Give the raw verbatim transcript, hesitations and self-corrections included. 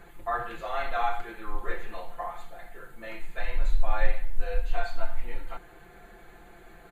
are designed after the original prospector, made famous by the Chestnut Canoe Company.